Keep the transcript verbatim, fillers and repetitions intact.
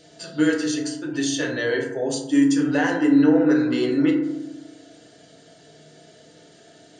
The British Expeditionary Force due to land in Normandy in mid